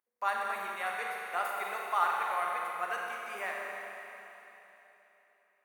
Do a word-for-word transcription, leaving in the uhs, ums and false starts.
ਪੰਜ ਮਹੀਨਿਆਂ ਵਿੱਚ ਦਸ ਕਿਲੋ ਭਾਰ ਘਟਾਉਣ ਵਿੱਚ ਮਦਦ ਕੀਤੀ ਹੈ।